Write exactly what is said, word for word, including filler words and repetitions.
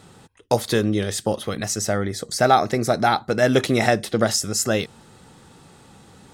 Often, you know, spots won't necessarily sort of sell out and things like that, but they're looking ahead to the rest of the slate.